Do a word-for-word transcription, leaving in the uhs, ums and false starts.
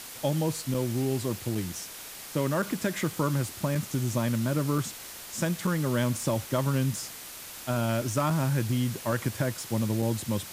almost no rules or police. So an architecture firm has plans to design a metaverse centering around self-governance. Uh, Zaha Hadid Architects, one of the world's most